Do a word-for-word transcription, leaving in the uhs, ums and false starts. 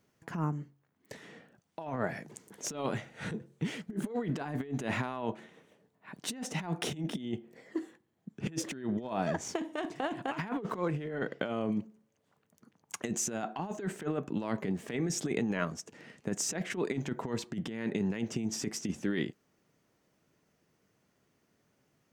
com. All right. So before we dive into how, just how kinky history was, I have a quote here. Um, it's uh, author Philip Larkin famously announced that sexual intercourse began in nineteen sixty-three.